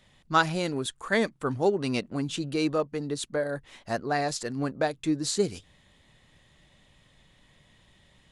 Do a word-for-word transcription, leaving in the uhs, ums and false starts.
My hand was cramped from holding it when she gave up in despair at last and went back to the city.